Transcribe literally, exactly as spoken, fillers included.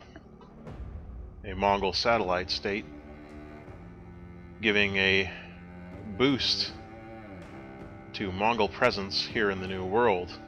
a Mongol satellite state, giving a boost to Mongol presence here in the New World.